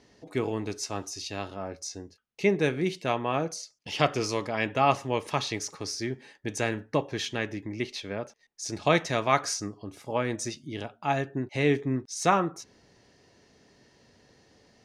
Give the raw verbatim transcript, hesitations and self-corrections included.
gerundet zwanzig Jahre alt sind. Kinder wie ich damals, ich hatte sogar ein Darth Maul Faschingskostüm mit seinem doppelschneidigen Lichtschwert, sind heute erwachsen und freuen sich ihre alten Helden samt